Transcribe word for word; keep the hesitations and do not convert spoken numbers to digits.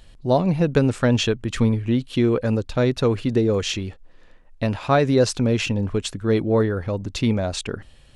Long had been the friendship between Rikyū and the Taito Hideyoshi, and high the estimation in which the great warrior held the tea master.